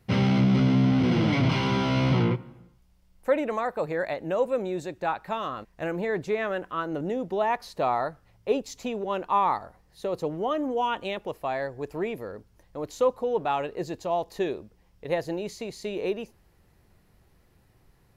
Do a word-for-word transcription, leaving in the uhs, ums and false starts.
Freddie DeMarco here at Nova Music dot com, and I'm here jamming on the new Blackstar H T one R. So it's a one watt amplifier with reverb, and what's so cool about it is it's all tube. It has an E C C eighty